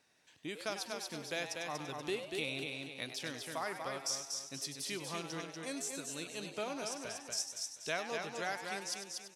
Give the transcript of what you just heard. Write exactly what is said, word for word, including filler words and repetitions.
New customers can bet on the big game and turn five bucks into two hundred instantly in bonus bets. Download the DraftKings